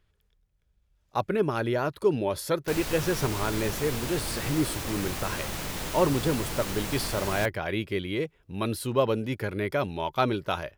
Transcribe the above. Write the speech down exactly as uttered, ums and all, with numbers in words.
اپنے مالیات کو مؤثر طریقے سے سنبھالنے سے مجھے ذہنی سکون ملتا ہے اور مجھے مستقبل کی سرمایہ کاری کے لیے منصوبہ بندی کرنے کا موقع ملتا ہے۔